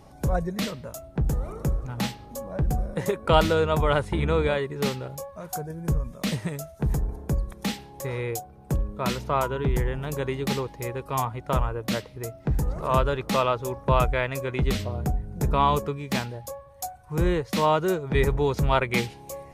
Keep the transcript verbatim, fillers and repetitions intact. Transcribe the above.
ਅੱਜ ਨਹੀਂ ਸੌਂਦਾ ਕੱਲ ਉਹਦੇ ਨਾਲ ਬੜਾ ਸੀਨ ਹੋ ਗਿਆ, ਅੱਜ ਨਹੀਂ ਸੌਂਦਾ, ਕਦੇ ਵੀ ਨਹੀਂ ਸੌਂਦਾ। ਤੇ ਕੱਲ ਉਸਤਾਦ ਹੋਰੀ ਜਿਹੜੇ ਨਾ ਗਲੀ 'ਚ ਖਲੋਤੇ ਤੇ ਕਾਂ ਹੀ ਤਾਰਾਂ 'ਤੇ ਬੈਠੇ ਤੇ ਉਸਤਾਦ ਹੋਰੀ ਕਾਲਾ ਸੂਟ ਪਾ ਕੇ ਆਏ ਨੇ ਗਲੀ 'ਚ ਪਾ ਤੇ ਕਾਂ ਉੱਤੋਂ ਕੀ ਕਹਿੰਦਾ, ਓਏ ਉਸਤਾਦ ਵੇਖ ਬੋਸ ਮਰ ਗਏ।